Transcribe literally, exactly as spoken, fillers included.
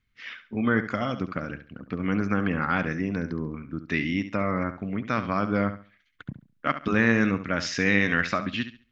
O mercado, cara, pelo menos na minha área ali, né, do, do T I, tá com muita vaga para pleno, para sênior, sabe? De